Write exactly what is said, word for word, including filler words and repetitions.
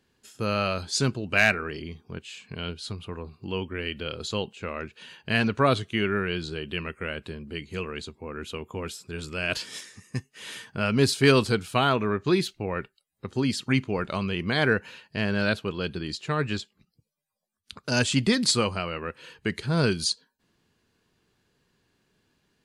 the simple battery, which uh, some sort of low-grade uh, assault charge. And the prosecutor is a Democrat and big Hillary supporter, so of course there's that. uh, Miss Fields had filed a police report, a police report on the matter, and uh, that's what led to these charges. Uh, she did so, however, because